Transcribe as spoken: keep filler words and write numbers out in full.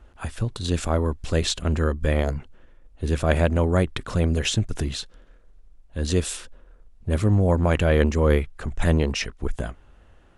I felt as if I were placed under a ban, as if I had no right to claim their sympathies, as if never more might I enjoy companionship with them.